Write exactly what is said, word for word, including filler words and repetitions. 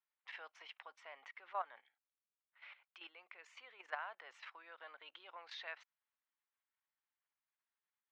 vierzig Prozent gewonnen. Die linke Syriza des früheren Regierungschefs